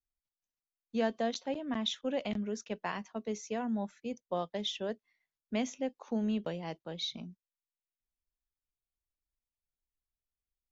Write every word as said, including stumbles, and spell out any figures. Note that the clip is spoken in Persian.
یادداشتهای مشهور امروز که بعدها بسیار مفید واقع شد مثل کومی باید باشیم.